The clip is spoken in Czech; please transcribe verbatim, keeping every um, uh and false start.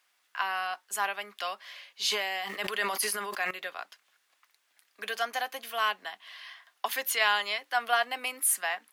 a zároveň to, že nebude moci znovu kandidovat. Kdo tam teda teď vládne? Oficiálně tam vládne Ming Swe,